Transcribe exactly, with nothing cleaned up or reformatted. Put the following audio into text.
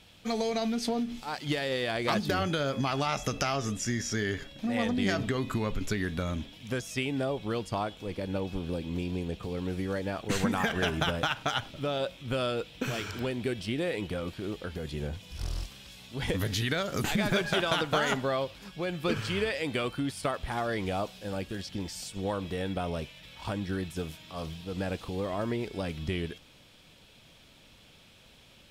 alone on this one? Uh, yeah, yeah, yeah. I got I'm you. down to my last one thousand C C. Man, well, let me dude. have Goku up until you're done. The scene, though, real talk. Like I know we're like memeing the Cooler movie right now. Where we're not really, but the the like when Gogeta and Goku or Gogeta. When, Vegeta? I got Gogeta on the brain, bro. When Vegeta and Goku start powering up and like they're just getting swarmed in by like hundreds of, of the Metacooler army, like, dude,